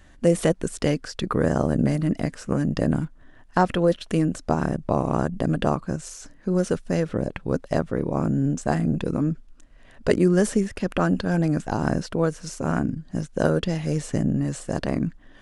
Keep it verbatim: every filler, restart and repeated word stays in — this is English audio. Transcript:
They set the steaks to grill and made an excellent dinner, after which the inspired bard Demodocus, who was a favorite with everyone, sang to them. But Ulysses kept on turning his eyes towards the sun, as though to hasten his setting,